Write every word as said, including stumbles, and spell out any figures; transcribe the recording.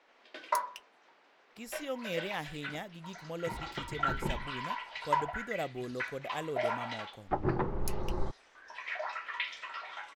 Kisii ong'ere ahinya gi gik molos gi kite mag sabun kod pidho rabolo kod alode mamoko.